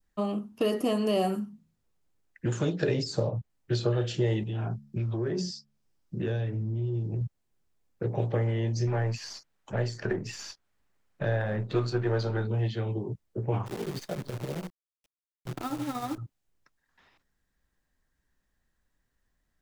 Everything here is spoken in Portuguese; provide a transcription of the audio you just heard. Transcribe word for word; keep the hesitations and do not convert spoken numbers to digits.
Estão pretendendo. Eu fui em três só. O pessoal já tinha ido em, em dois, e aí eu acompanhei eles em mais, mais três. É, e todos ali mais ou menos na região do, do controle, sabe? Tá bom? Aham.